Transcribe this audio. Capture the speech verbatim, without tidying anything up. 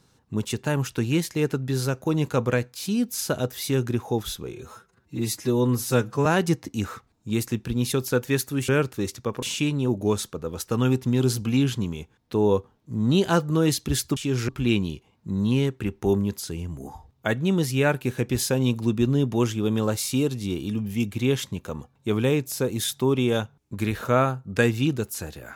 мы читаем, что если этот беззаконник обратится от всех грехов своих, если он загладит их, если принесет соответствующие жертвы, если по прощению у Господа восстановит мир с ближними, то ни одно из преступлений не припомнится ему. Одним из ярких описаний глубины Божьего милосердия и любви к грешникам является история греха Давида царя.